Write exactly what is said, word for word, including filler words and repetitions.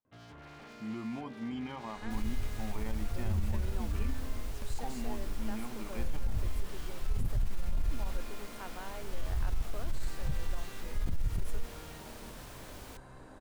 Le mode mineur harmonique en réalité un mode doublé, comme mode mineur de référence. Mon retour au travail approche, donc